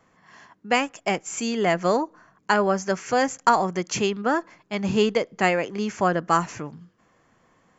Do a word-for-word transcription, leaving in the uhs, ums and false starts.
back at sea level I was the first out of the chamber and headed directly for the bathroom